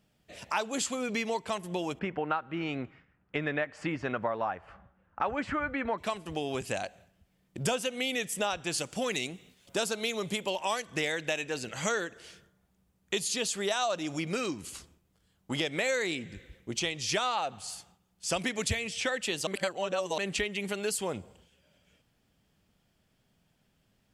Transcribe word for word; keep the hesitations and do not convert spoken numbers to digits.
I wish we would be more comfortable with people not being in the next season of our life. I wish we would be more comfortable with that. It doesn't mean it's not disappointing. Doesn't mean when people aren't there that it doesn't hurt. It's just reality. We move. We get married. We change jobs. Some people change churches. I'm changing from this one.